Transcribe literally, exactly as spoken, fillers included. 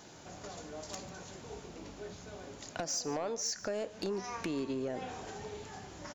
османская империя